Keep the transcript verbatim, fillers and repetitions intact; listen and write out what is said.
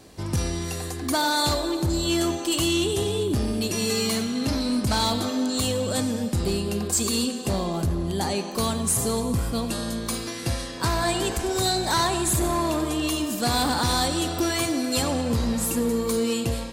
Bao nhiêu kỷ niệm, bao nhiêu ân tình chỉ còn lại con số không. Ai thương ai rồi và ai quên nhau rồi.